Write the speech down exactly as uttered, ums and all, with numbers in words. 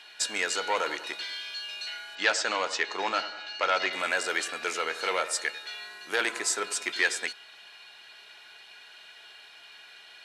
smije zaboraviti. Jasenovac je kruna, paradigma nezavisne države Hrvatske, veliki srpski pjesnik.